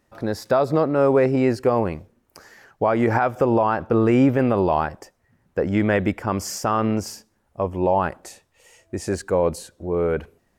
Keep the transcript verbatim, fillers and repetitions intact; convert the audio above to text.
darkness does not know where he is going. While you have the light, believe in the light, that you may become sons of light. This is God's word.